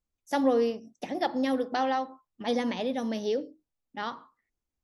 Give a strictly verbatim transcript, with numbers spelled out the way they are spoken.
Xong rồi chẳng gặp nhau được bao lâu, mày là mẹ đi rồi mày hiểu đó.